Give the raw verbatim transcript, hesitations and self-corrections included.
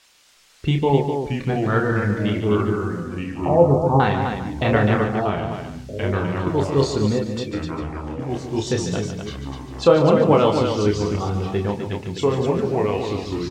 People, People commit murder and evil all the time and are never done. And are never People still submit to the system. So I wonder what else is really going on that they don't think. So I wonder what else is really